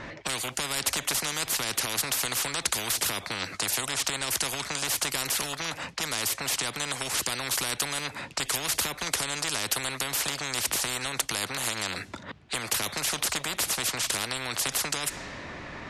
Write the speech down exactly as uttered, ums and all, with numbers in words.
Europaweit gibt es nur mehr zweitausendfünfhundert Großtrappen. Die Vögel stehen auf der roten Liste ganz oben. Die meisten sterben in Hochspannungsleitungen. Die Großtrappen können die Leitungen beim Fliegen nicht sehen und bleiben hängen. Im Trappenschutzgebiet zwischen Straning und Sitzendorf